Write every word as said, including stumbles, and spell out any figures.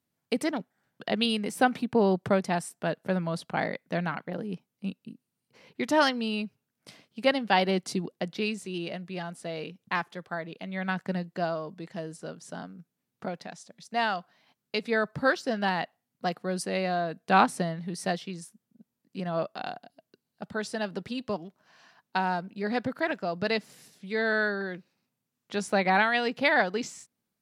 it didn't, I mean, some people protest, but for the most part, they're not really. You're telling me you get invited to a Jay-Z and Beyonce after party and you're not going to go because of some protesters. Now, if you're a person that, like Rosario Dawson, who says she's, you know, uh, a person of the people, um, you're hypocritical. But if you're just like, I don't really care, at least